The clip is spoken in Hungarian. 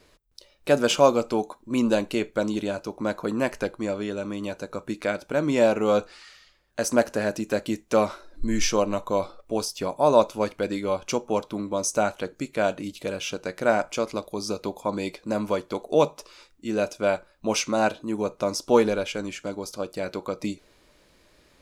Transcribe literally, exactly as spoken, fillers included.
Kedves hallgatók, mindenképpen írjátok meg, hogy nektek mi a véleményetek a Picard premierről. Ezt megtehetitek itt a műsornak a posztja alatt, vagy pedig a csoportunkban Star Trek Picard, így keressetek rá, csatlakozzatok, ha még nem vagytok ott, illetve most már nyugodtan spoileresen is megoszthatjátok a ti